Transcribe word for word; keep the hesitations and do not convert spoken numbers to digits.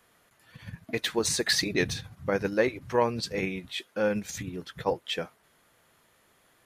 It was succeeded by the Late Bronze Age Urnfield culture.